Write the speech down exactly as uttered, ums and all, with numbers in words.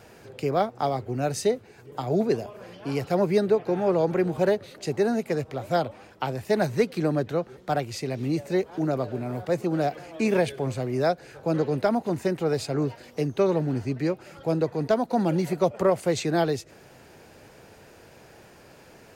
que va a vacunarse a Úbeda. Y estamos viendo cómo los hombres y mujeres se tienen que desplazar a decenas de kilómetros para que se le administre una vacuna. Nos parece una irresponsabilidad cuando contamos con centros de salud en todos los municipios, cuando contamos con magníficos profesionales